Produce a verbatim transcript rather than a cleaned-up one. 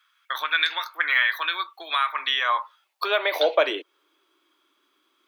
แต่คนจะนึกว่าเป็นยังไงคนนึกว่ากูมาคนเดียวเพื่อนไม่ครบอ่ะดิ